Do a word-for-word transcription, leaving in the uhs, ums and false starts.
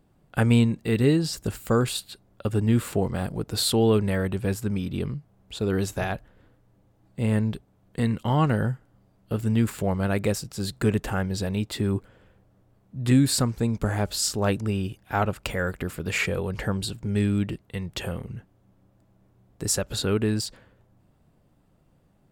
I mean, it is the first of the new format with the solo narrative as the medium, so there is that. And in honor of the new format, I guess it's as good a time as any to do something perhaps slightly out of character for the show in terms of mood and tone. This episode is